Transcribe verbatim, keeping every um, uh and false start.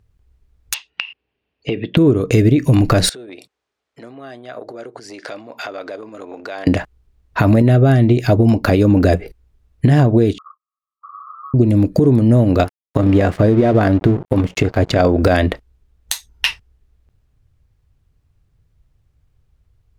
Ebituuro ebiri omu kashoozi n'omwanya ogu barikuziikamu abagabe omu Buganda hamwe n'abandi ab'omuka y'omugabe. Nahabwekyo ogu ni mukuru munonga omu byafaayo by'abantu omu kicweka kya Uganda.